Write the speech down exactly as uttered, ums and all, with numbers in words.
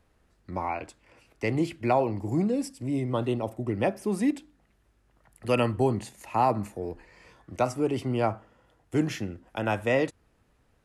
malt, der nicht blau und grün ist, wie man den auf Google Maps so sieht, sondern bunt, farbenfroh. Und das würde ich mir wünschen, einer Welt,